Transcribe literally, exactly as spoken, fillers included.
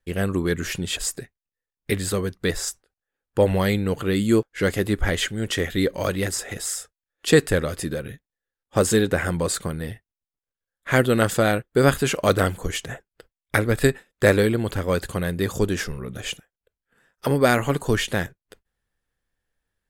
دقیقاً روبروش نشسته. الیزابت بست با موهای نقره‌ای و ژاکتی پشمی و چهره عاری از حس. چه اطلاعاتی داره؟ حاضر دهن باز کنه؟ هر دو نفر به وقتش آدم کشتند. البته دلایل متقاعد کننده خودشون رو داشتند. اما به هر حال کشتند.